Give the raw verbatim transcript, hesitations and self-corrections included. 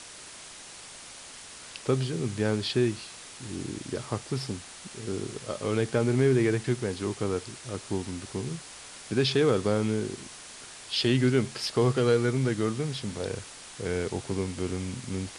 Tabii canım, yani şey e, ya haklısın. E, örneklendirmeye bile gerek yok bence, o kadar haklı olduğum bir konu. Bir de şey var, ben hani şeyi görüyorum, psikolog adaylarını da gördüğüm için bayağı e, okulun bölümünün